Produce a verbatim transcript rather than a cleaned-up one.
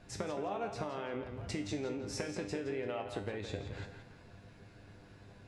Spent a lot of time teaching them sensitivity and observation.